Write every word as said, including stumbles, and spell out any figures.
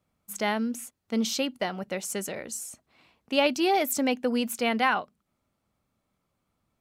stems, then shape them with their scissors. The idea is to make the weed stand out.